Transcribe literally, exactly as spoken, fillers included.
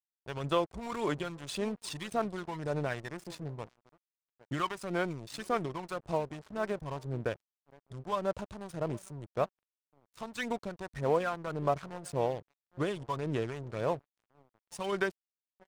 네, 먼저 콩으로 의견 주신 지리산 불곰이라는 아이디를 쓰시는 분. 유럽에서는 시설 노동자 파업이 흔하게 벌어지는데 누구 하나 탓하는 사람 있습니까? 선진국한테 배워야 한다는 말 하면서 왜 이번엔 예외인가요? 서울대